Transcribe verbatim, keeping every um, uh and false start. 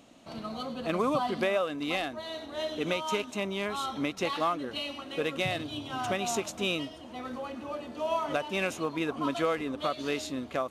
And we will prevail in the end. It may take ten years, it may take longer, but again, in twenty sixteen, Latinos will be the majority in the population in California.